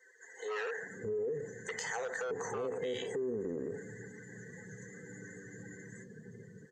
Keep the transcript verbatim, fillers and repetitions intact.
Here, Here, the Calico Queen Bee.